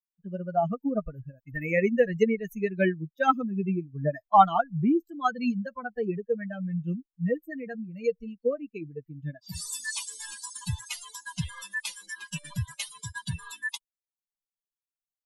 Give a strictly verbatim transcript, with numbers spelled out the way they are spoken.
வருவதாக கூறப்படுகிறது. இதனை அறிந்த ரஜினி ரசிகர்கள் உற்சாக மிகுதியில் உள்ளனர். ஆனால் பீஸ்ட் மாதிரி இந்த படத்தை எடுக்க வேண்டாம் என்றும் நெல்சனிடம் இணையத்தில் கோரிக்கை விடுக்கின்றனர்.